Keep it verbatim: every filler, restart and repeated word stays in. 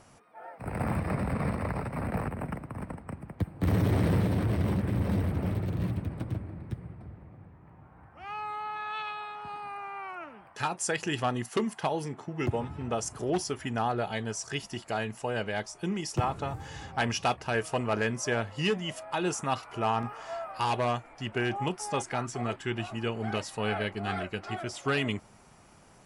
Tatsächlich waren die fünftausend Kugelbomben das große Finale eines richtig geilen Feuerwerks in Mislata, einem Stadtteil von Valencia. Hier lief alles nach Plan, aber die Bild nutzt das Ganze natürlich wieder um das Feuerwerk in ein negatives Framing